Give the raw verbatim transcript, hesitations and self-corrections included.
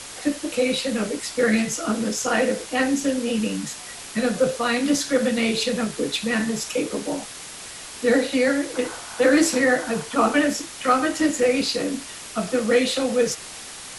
typification of experience on the side of ends and meanings, and of the fine discrimination of which man is capable. There, here, it, there is here a dramatization of the racial wisdom